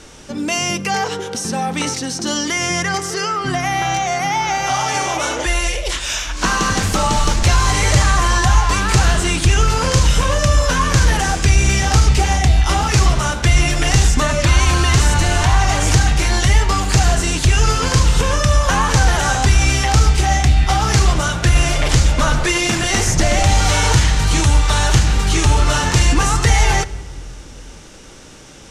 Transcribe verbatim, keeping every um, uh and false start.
The makeup, but sorry, it's just a little too late. Oh, you want me? I forgot it all because of you. I know that I'll be okay. Oh, you want my big mistake? My big mistake. I'm stuck in limbo because of you. I know that I'll be okay. Oh, you want my big, my big mistake. You my, you my big mistake.